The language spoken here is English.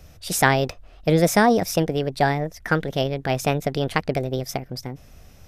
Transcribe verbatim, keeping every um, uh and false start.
She sighed. It was a sigh of sympathy with Giles, complicated by a sense of the intractability of circumstance.